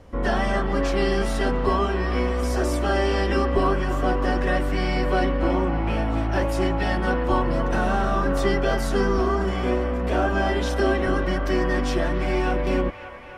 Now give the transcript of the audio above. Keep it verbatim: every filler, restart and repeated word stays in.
Да, я мучаюсь от боли, со своей любовью фотографии в альбоме. О тебе напомнит, а он тебя целует, говорит, что любит и ночами обнимает.